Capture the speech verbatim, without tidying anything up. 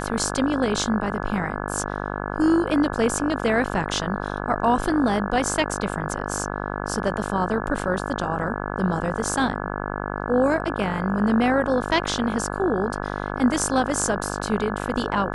through stimulation by the parents, who, in the placing of their affection, are often led by sex differences, so that the father prefers the daughter, the mother the son. Or again, when the marital affection has cooled, and this love is substituted for the outward